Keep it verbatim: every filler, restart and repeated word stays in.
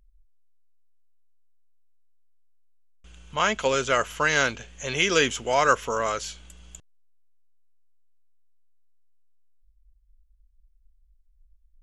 Michael is our friend, and he leaves water for us.